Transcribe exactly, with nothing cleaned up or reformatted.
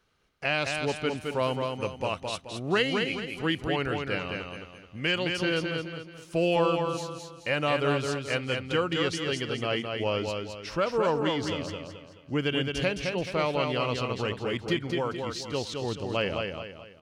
Ass-whooping from, from the Bucks. Raining three-pointers down. down. Middleton, Middleton, Forbes, and others. And, others, and the and dirtiest, dirtiest thing of the night, night was, was Trevor Ariza, Ariza with an, with intentional, intentional foul on Giannis on a breakaway. It didn't work. He still scored the layup.